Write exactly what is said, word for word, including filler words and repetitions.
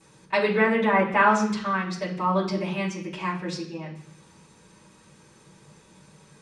I would rather die a thousand times than fall into the hands of the Kaffirs again.